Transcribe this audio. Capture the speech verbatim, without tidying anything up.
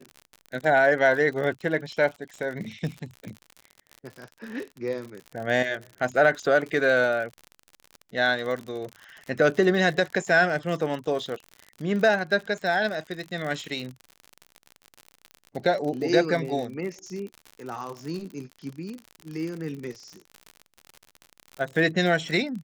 لا عيب عليك، قلت لك مش هتعرف تكسبني. جامد. تمام، هسألك سؤال كده يعني برضو. انت قلت لي مين هداف كأس العالم ألفين وتمنتاشر، مين بقى هداف كأس العالم ألفين واتنين وعشرين؟ وكا... و- وجاب كام ليونيل جون؟ ميسي العظيم الكبير، ليونيل ميسي. ألفين واتنين وعشرين